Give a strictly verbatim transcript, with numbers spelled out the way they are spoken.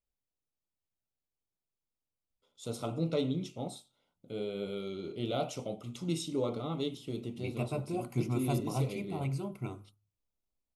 Ça sera le bon timing, je pense. Euh, et là, tu remplis tous les silos à grains avec euh, tes Mais pièces de t'as pas peur rechange que je me fasse étaient braquer, par serrés. exemple?